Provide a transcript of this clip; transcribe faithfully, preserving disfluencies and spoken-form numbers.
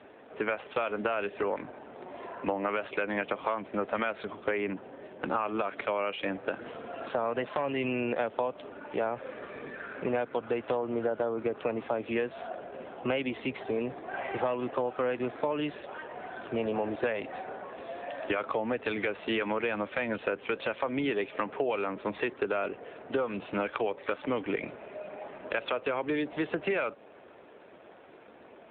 till västvärlden därifrån. Många västlänningar tar chansen att ta med sig kokain, men alla klarar sig inte. So they found in airport, yeah. In airport they told me that I will get twenty-five years, maybe sixteen. If I will cooperate with police, minimum is eight. Jag har kommit till Garcia Moreno-fängelset för att träffa Mirek från Polen som sitter där dömd för narkotikasmuggling. Efter att jag har blivit visiterad